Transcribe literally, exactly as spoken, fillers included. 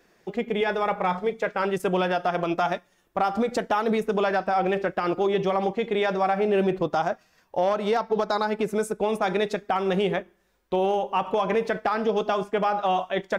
मुख्य क्रिया द्वारा प्राथमिक चट्टान जिसे बोला जाता है बनता है, प्राथमिक चट्टान भी इसे बोला जाता है अग्नि चट्टान को, ये ज्वालामुखी क्रिया द्वारा ही निर्मित होता है। और ये आपको बताना है कि इसमें से कौन सा अग्नि चट्टान नहीं है। तो आपको अग्नि चट्टान जो होता है उसके बाद एक